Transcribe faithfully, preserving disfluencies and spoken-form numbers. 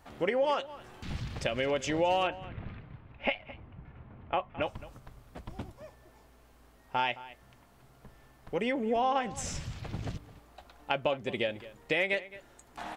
What do you want? Tell me what you want. Hey. Oh, no. Hi. What do you want? I bugged it again. Dang it.